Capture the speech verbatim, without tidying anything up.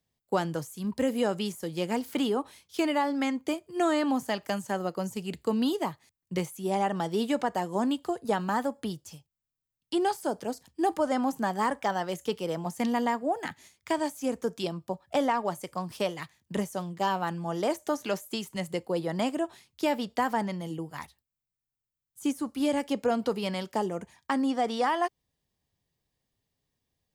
Cuando sin previo aviso llega el frío, generalmente no hemos alcanzado a conseguir comida, decía el armadillo patagónico llamado Piche. Y nosotros no podemos nadar cada vez que queremos en la laguna. Cada cierto tiempo el agua se congela, rezongaban molestos los cisnes de cuello negro que habitaban en el lugar. Si supiera que pronto viene el calor, anidaría a la